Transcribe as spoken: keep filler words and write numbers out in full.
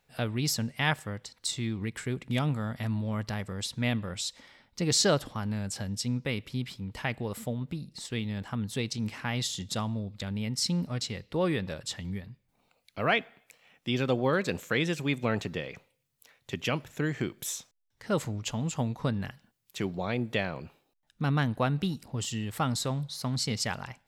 a recent effort to recruit younger and more diverse members. 这个社团呢曾经被批评太过的封闭，所以呢他们最近开始招募比较年轻而且多元的成员。All right, these are the words and phrases we've learned today. To jump through hoops. 克服重重困难。To wind down. 慢慢关闭或是放松松懈下来。